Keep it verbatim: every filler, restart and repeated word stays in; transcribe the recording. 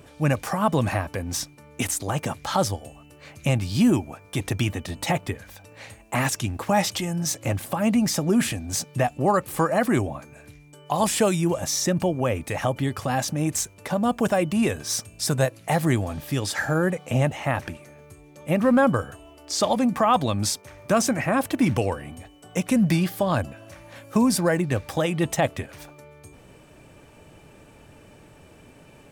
When a problem happens, it's like a puzzle, and you get to be the detective, asking questions and finding solutions that work for everyone. I'll show you a simple way to help your classmates come up with ideas so that everyone feels heard and happy. And remember, solving problems doesn't have to be boring. It can be fun. Who's ready to play detective?